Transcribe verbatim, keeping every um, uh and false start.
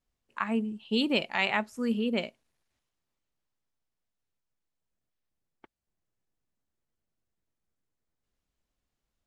I hate it. I absolutely hate it.